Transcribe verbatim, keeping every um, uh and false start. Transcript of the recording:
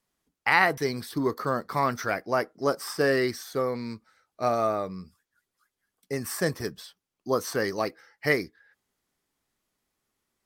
add things to a current contract, like let's say some um, incentives. Let's say like, hey,